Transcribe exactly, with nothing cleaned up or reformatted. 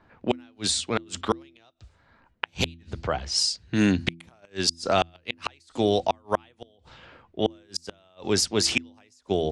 when I was when I was growing up, I hated the press hmm. because uh, in high school our rival was uh, was was Hilo High School.